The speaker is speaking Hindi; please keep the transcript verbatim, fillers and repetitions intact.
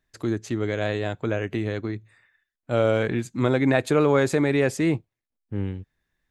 कोई अच्छी वगैरह है या क्लैरिटी है कोई, मतलब कि नेचुरल वॉइस है मेरी ऐसी। हम्म